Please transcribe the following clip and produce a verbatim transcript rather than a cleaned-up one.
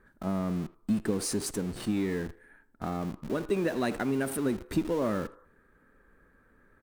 um, ecosystem here. Um, one thing that like I mean I feel like people are